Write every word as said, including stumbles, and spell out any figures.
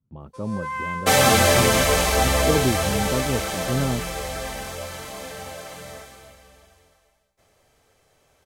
म्हाका मध्यान रातीं